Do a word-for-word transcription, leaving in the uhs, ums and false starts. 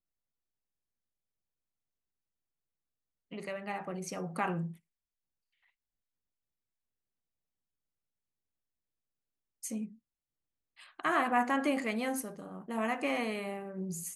El que venga la policía a buscarlo. Sí. Ah, es bastante ingenioso todo. La verdad que mm,